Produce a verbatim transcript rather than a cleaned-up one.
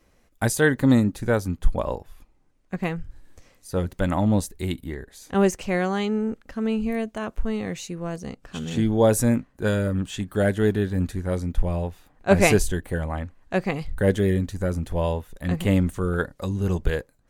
I started coming in two thousand twelve. Okay. So it's been almost eight years. And was Caroline coming here at that point, or she wasn't coming? She wasn't. Um, she graduated in two thousand twelve. Okay. My sister, Caroline. Okay. Graduated in two thousand twelve and okay. came for a little bit.